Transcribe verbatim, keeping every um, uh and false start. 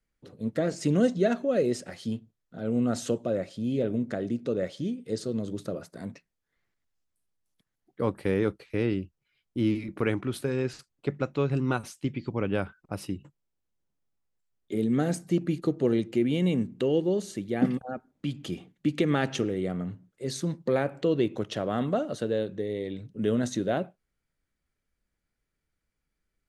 En casa, si no es llajua, es ají. Alguna sopa de ají, algún caldito de ají, eso nos gusta bastante. Ok, ok. Y, por ejemplo, ustedes, ¿qué plato es el más típico por allá? Así. El más típico por el que vienen todos se llama pique, pique macho le llaman. Es un plato de Cochabamba, o sea, de, de- de una ciudad.